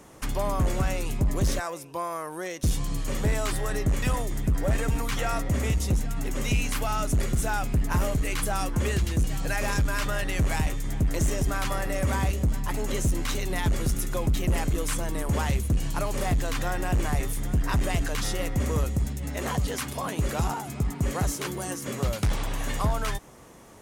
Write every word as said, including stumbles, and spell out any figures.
Born Wayne, wish I was born rich. Mills, what it do? Where them New York bitches? If these walls can talk, I hope they talk business. And I got my money right. And since my money right, I can get some kidnappers to go kidnap your son and wife. I don't pack a gun or knife, I pack a checkbook. And I just point, God, Russell Westbrook on the